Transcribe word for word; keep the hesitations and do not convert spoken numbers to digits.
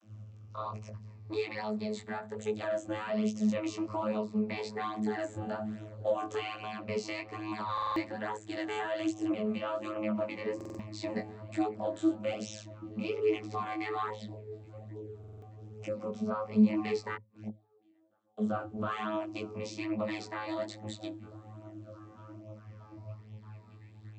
altı. Niye biraz geniş bıraktım? Çünkü arasına yerleştireceğim kolay olsun. beş ile altı arasında ortaya mı, beşe yakın mı, A'ya yakın, rastgele de yerleştirmeyelim. Biraz yorum yapabiliriz. Şimdi kök otuz beş. Bir birim sonra ne var? Kök otuz altı. yirmi beşten uzak, bayağı gitmiş. yirmi beşten yola çıkmış gibi.